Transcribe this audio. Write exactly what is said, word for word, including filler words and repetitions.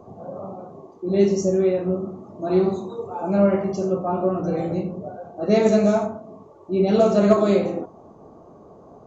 Village సర్వేయర్లు మరియు అంగన్వాడీ టీచర్లు పాల్గొనడం జరిగింది. అదేవిధంగా ఈ నెలలో జరగబోయే